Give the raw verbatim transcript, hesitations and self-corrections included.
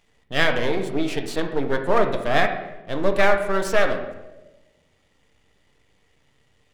Nowadays, we should simply record the fact and look out for a seventh.